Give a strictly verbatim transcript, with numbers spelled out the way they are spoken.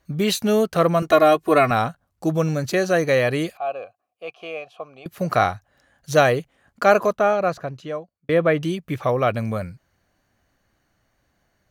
विष्णुधर्म'त्तारा पुराणआ गुबुन मोनसे जायगायारि आरो एखे समनि फुंखा जाय कारक'टा राजखान्थियाव बेबायदि बिफाव लादोंमोन।